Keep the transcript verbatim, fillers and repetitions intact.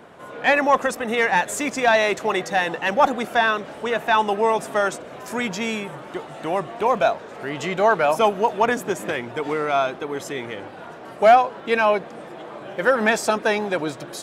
Andrew Moore Crispin here at C T I A twenty ten, and what have we found? We have found the world's first three G do door doorbell. three G doorbell. So what, what is this thing that we're, uh, that we're seeing here? Well, you know, have you ever missed something that was